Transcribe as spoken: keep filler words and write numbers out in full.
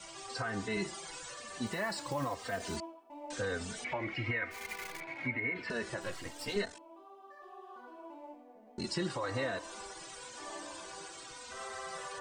tegn det i deres grundopfattelse, øh, om de her i det hele taget kan reflektere. Det er tilføjet her, at